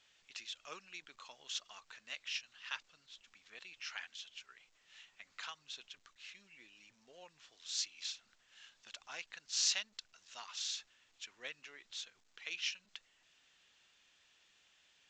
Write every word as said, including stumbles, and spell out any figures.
it is only because our connection happens to be very transitory and comes at a peculiarly mournful season that I consent thus to render it so patient